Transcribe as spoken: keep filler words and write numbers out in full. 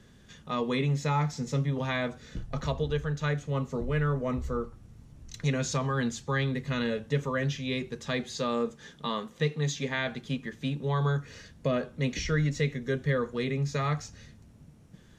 uh, wading socks, and some people have a couple different types, one for winter, one for you know, summer and spring, to kind of differentiate the types of um, thickness you have to keep your feet warmer. But make sure you take a good pair of wading socks.